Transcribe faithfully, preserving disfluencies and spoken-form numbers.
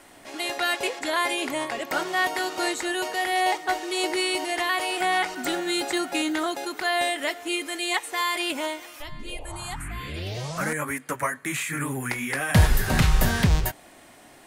Party जारी है, अरे पंगा तो कोई शुरू करे, अपनी भी गरारी है, जुम्मी चुकी नोक पर रखी दुनिया सारी है, रखी दुनिया सारी है। अरे अभी तो पार्टी शुरू हुई है।